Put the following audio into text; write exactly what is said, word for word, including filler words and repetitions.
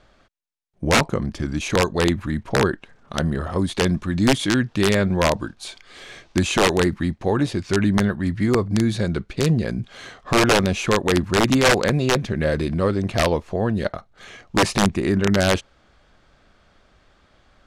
Welcome to the Shortwave Report. I'm your host and producer, Dan Roberts. The Shortwave Report is a thirty-minute review of news and opinion heard on the shortwave radio and the internet in Northern California. Listening to international